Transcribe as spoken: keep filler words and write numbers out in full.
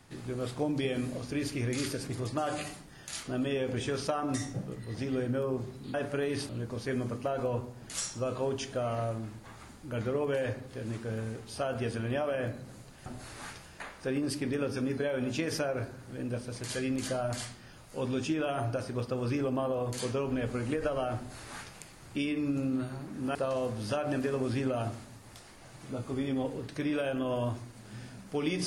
S kombijem avstrijskih registrskih označb na mejo je prišel sam, vozilo je imel najprej, neko osebno prtlago, dva kovčka garderobe ter nekaj sadje, zelenjave. Carinskim delavcem ni prijavil ničesar, vendar sta se carinika odločila, da si bosta vozilo malo podrobneje pregledala in na v zadnjem delu vozila lahko vidimo odkrila eno polico.